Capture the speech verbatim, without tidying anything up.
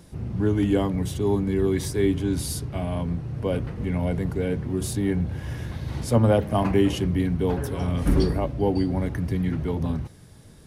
Really young, we're still in the early stages, um, but you know, I think that we're seeing some of that foundation being built uh, for how, what we want to continue to build on.